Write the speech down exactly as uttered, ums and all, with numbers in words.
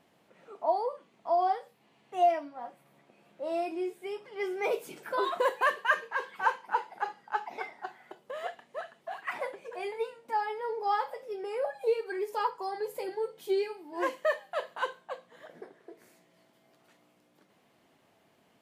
Ou os temas. Ele simplesmente come. Ele então ele não gosta de nenhum livro, ele só come sem motivo.